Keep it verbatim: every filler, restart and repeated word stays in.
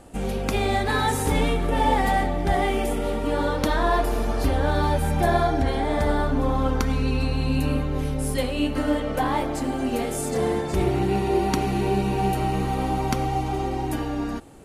In our secret place, you're not just a memory. Say goodbye to yesterday.